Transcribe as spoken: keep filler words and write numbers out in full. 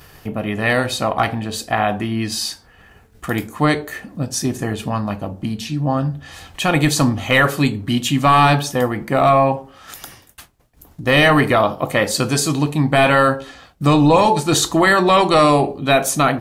anybody there, so I can just add these pretty quick. Let's see if there's one like a beachy one. I'm trying to give some Hairfleet beachy vibes. There we go. There we go. Okay, so this is looking better. The logo, the square logo, that's not